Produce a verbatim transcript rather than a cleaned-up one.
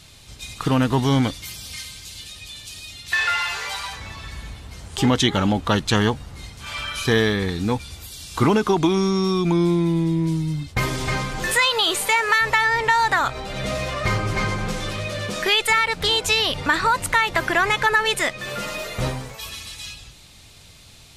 黒猫ブーム。気持ちいいからもう一回いっちゃうよ。せーの。黒猫ブーム。ついにせんまんダウンロード。クイズ アールピージー 魔法使いと黒猫のウィズ。